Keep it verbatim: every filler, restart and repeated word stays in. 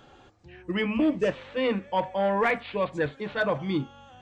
Remove the sin of unrighteousness inside of me.